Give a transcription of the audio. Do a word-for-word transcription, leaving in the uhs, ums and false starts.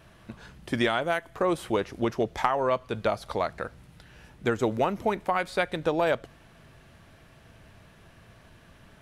to the I VAC Pro switch, which will power up the dust collector. There's a one point five second delay